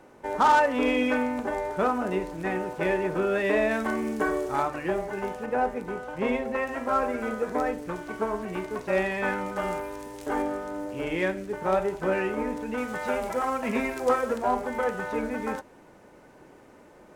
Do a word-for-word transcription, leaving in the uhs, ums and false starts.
Hi, come listen and tell you who I am. I'm a little little ducky, it feels anybody in the white coat, they call me Little Sam. In the cottage where I used to live, she's gone to hill where the mockingbirds are singing just